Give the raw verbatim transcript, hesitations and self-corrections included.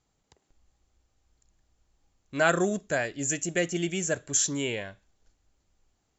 наруто из за тебя телевизор пушнее